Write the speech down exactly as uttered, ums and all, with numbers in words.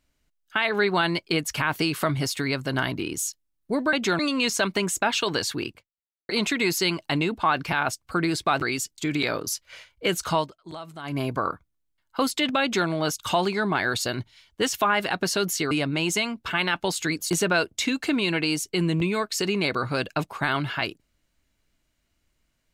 Hi, everyone. It's Kathy from History of the nineties. We're bringing you something special this week. We're introducing a new podcast produced by Breeze Studios. It's called Love Thy Neighbor. Hosted by journalist Collier Meyerson, this five-episode series, The Amazing Pineapple Streets, is about two communities in the New York City neighborhood of Crown Heights.